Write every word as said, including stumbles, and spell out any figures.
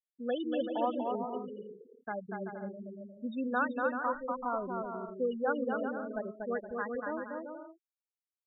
Lady of all the ages, cried the maiden, did you not know hospitality to a young woman but a short time ago?